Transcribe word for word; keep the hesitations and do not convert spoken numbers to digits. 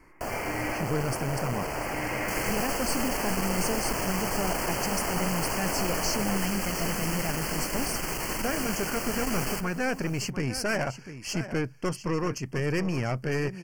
Și voi răstăniți la moarte. Era posibil ca Dumnezeu să producă această demonstrație și înainte de revenirea lui Hristos? Da, el a încercat totdeauna. Tocmai de-aia a trimis și pe Isaia și pe toți prorocii, pe Eremia, pe